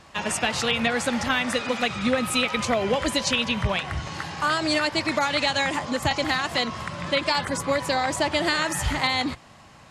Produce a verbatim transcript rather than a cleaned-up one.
Especially, and there were some times it looked like U N C had control. What was the changing point? Um, you know, I think we brought it together in the second half, and thank God for sports, there are second halves. And